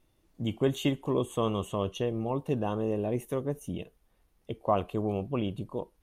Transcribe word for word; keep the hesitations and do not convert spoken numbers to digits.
Di quel circolo sono socie molte dame dell'aristocrazia e qualche uomo politico